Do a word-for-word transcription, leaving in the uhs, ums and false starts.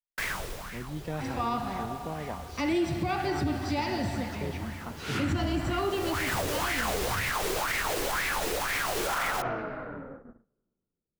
And his brothers were jealous of him, and so they sold him as a slave.